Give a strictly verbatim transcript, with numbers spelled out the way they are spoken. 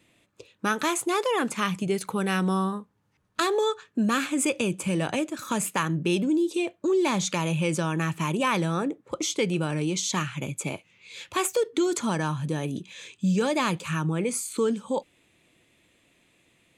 من قصد ندارم تهدیدت کنم ها. اما محض اطلاعت خواستم بدونی که اون لشکر هزار نفری الان پشت دیوارای شهرته. پس تو دو تا راه داری، یا در کمال صلح و